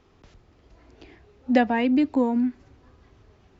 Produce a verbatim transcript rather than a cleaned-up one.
давай бегом